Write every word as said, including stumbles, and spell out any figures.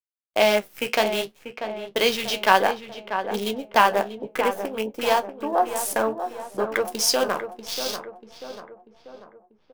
é, fica ali, fica ali prejudicada, prejudicada e limitada o crescimento e a atuação do profissional.